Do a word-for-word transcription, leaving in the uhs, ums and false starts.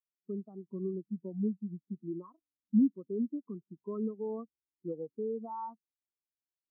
Cuentan con un equipo multidisciplinar muy potente, con psicólogos, logopedas,